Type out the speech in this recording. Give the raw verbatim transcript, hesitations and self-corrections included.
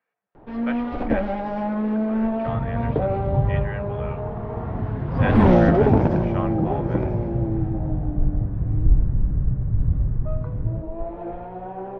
Special guest John Anderson, Adrian Ballou, Sandy Sherman, Sean Colvin.